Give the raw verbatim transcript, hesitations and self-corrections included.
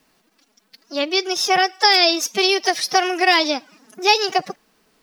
Я бедный сирота из приюта в Штормграде. Дяденька